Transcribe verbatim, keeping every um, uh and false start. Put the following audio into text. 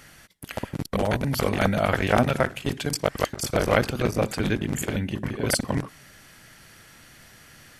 Morgen soll eine Ariane-Rakete zwei weitere Satelliten für den G P S- und